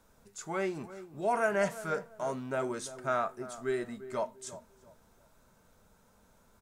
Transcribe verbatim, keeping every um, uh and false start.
Twain, what an effort on Noah's part it's really got to.